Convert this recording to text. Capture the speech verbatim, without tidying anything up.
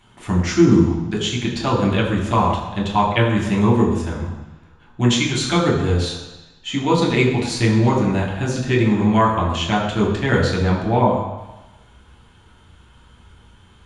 from True that she could tell him every thought and talk everything over with him. When she discovered this, she wasn't able to say more than that hesitating remark on the chateau terrace at Amboise.